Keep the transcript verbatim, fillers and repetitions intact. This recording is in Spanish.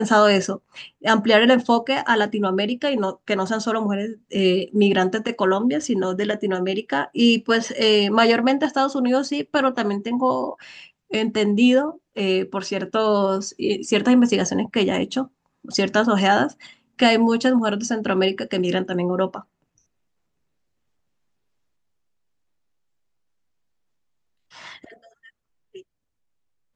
pensado eso, ampliar el enfoque a Latinoamérica y no, que no sean solo mujeres eh, migrantes de Colombia, sino de Latinoamérica y pues eh, mayormente Estados Unidos sí, pero también tengo entendido eh, por ciertos, eh, ciertas investigaciones que ya he hecho, ciertas ojeadas, que hay muchas mujeres de Centroamérica que migran también a Europa.